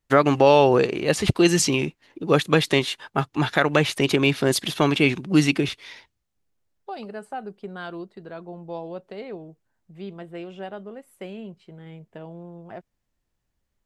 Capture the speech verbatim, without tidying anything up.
Dragon Ball, e essas coisas assim. Eu gosto bastante. Mar- marcaram bastante a minha infância, principalmente as músicas. Pô, engraçado que Naruto e Dragon Ball até eu vi, mas aí eu já era adolescente, né? Então, é